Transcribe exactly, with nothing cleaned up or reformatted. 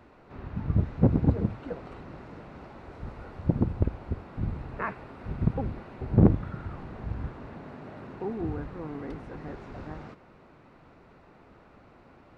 Oh, everyone raised their heads for that.